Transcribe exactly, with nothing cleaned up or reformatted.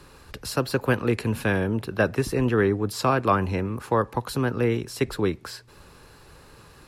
Subsequently confirmed that this injury would sideline him for approximately six weeks.